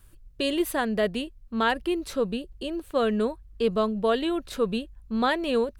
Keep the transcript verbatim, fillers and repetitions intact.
পেলিসান্দাদি মার্কিন ছবি ইনফার্নো এবং বলিউড ছবি মনেও